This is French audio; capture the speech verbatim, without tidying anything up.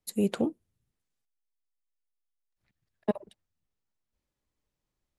Et toi?